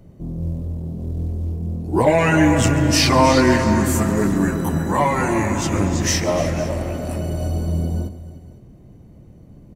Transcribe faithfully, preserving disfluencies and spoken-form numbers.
Rise and shine, Fenric, rise and shine.